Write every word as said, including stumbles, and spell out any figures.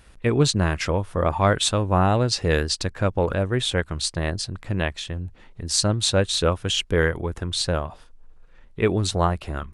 It was natural for a heart so vile as his to couple every circumstance and connection in some such selfish spirit with himself. It was like him.